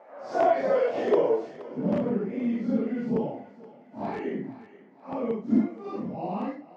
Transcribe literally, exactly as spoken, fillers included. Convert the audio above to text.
seventy-seven kilos, one hundred eighty centimeters long, fighting out of Pittsburgh.